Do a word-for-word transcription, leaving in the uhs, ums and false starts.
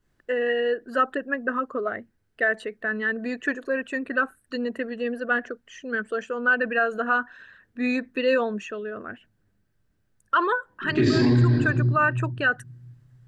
e, zapt etmek daha kolay gerçekten. Yani büyük çocukları çünkü laf dinletebileceğimizi ben çok düşünmüyorum. Sonuçta onlar da biraz daha büyüyüp birey olmuş oluyorlar. Ama hani böyle çok Kesinlikle. çocuklar çok yatkın